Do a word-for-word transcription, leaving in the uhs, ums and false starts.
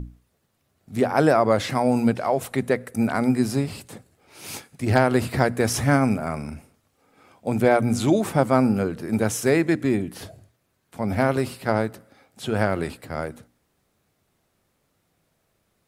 Wir alle aber schauen mit aufgedecktem Angesicht die Herrlichkeit des Herrn an und werden so verwandelt in dasselbe Bild von Herrlichkeit zu Herrlichkeit.